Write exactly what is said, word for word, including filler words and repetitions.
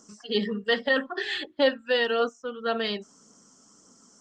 Sì, è vero, è vero, assolutamente.